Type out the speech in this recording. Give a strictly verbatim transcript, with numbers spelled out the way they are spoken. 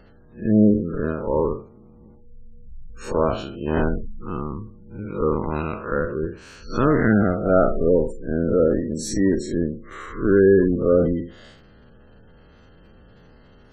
因为我发现，嗯，very something that will and uh, you can see it's in pretty bloody